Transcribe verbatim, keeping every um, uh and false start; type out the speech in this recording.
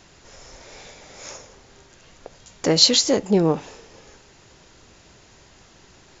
тащишься от него